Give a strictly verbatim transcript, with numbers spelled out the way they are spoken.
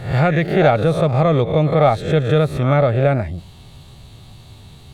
ଏହା ଦେଖି ରାଜସଭାର ଲୋକଙ୍କର ଆଶ୍ଚର୍ଯ୍ୟର ସୀମା ରହିଲା ନାହିଁ।